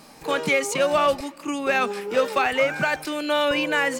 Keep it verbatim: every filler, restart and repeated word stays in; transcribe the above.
Aconteceu algo cruel, eu falei pra tu não ir nas